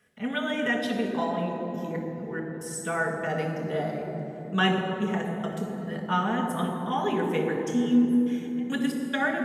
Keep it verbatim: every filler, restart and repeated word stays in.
And really, that should be all you hear or start betting today. MyBookie has up to the odds on all your favorite teams. With the start of